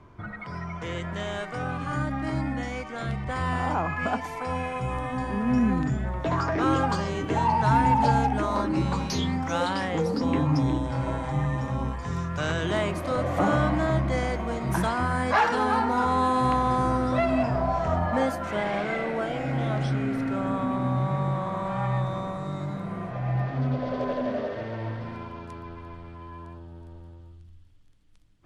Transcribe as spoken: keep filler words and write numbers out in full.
It never had been made like that before. Mm. Only the night longing cries for more. Her legs stood firm, the dead wind sighed, come on. Mist fell away, now she's gone.